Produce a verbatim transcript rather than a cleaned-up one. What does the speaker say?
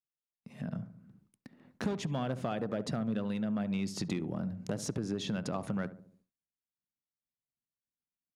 Yeah. Coach modified it by telling me to lean on my knees to do one. That's the position that's often recommended.